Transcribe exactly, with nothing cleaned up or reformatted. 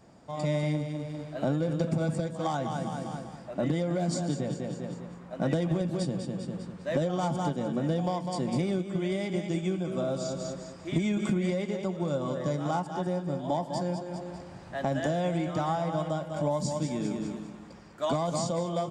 came and lived a perfect life, and they arrested him, and they whipped him, they laughed at him, and they mocked him. He who created the universe, he who created the world, they laughed at him and mocked him, and there he died on that cross for you. God so loved